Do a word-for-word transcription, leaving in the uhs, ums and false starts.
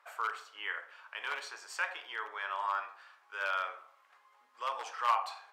first year. I noticed as the second year went on, the levels dropped